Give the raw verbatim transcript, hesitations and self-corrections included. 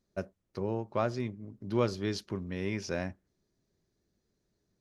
Tô quase duas vezes por mês, é.